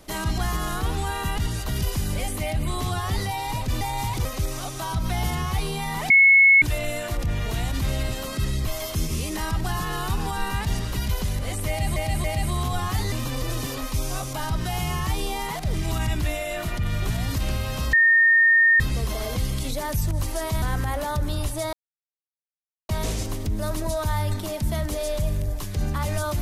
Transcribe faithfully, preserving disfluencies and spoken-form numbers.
Já souffert à mal en misère, l'amour a été fermé, alors